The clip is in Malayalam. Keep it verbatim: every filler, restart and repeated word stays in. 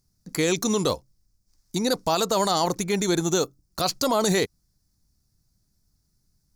കേൾക്കുന്നുണ്ടോ? ഇങ്ങനെ പലതവണ ആവർത്തിക്കേണ്ടി വരുന്നത് കഷ്ടമാണ് ഹേ.